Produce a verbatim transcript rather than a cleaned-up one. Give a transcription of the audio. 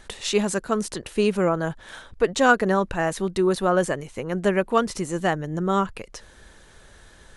She has a constant fever on her, but jargonelle pears will do as well as anything, and there are quantities of them in the market.